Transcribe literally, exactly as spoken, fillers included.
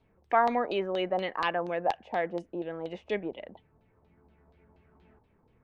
far more easily than an atom where that charge is evenly distributed.